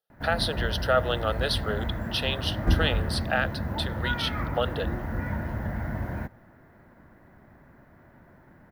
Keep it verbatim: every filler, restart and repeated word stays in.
Passengers traveling on this route changed trains at to reach London.